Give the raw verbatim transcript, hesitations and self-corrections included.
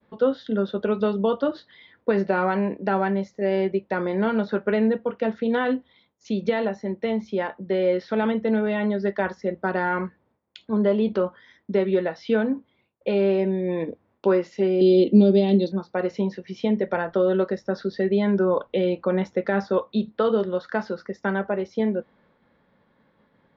votos, los otros dos votos, pues daban, daban este dictamen, ¿no? Nos sorprende porque al final, si ya la sentencia de solamente nueve años de cárcel para un delito de violación, eh, pues eh, nueve años nos parece insuficiente para todo lo que está sucediendo eh, con este caso y todos los casos que están apareciendo